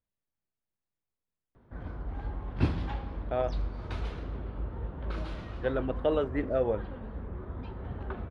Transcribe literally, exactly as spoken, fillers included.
اه، غير لما تخلص دي الاول.